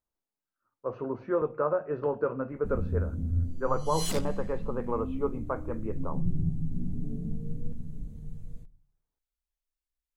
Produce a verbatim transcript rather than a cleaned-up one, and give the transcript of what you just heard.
La solució adoptada és l'alternativa tercera, de la qual s'emet aquesta declaració d'impacte ambiental.